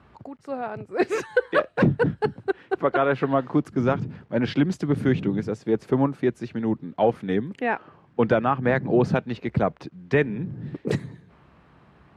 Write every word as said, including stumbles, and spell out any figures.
gut zu hören sind. Ja. Ich war gerade schon mal kurz gesagt, meine schlimmste Befürchtung ist, dass wir jetzt fünfundvierzig Minuten aufnehmen ja. und danach merken, oh, es hat nicht geklappt. Denn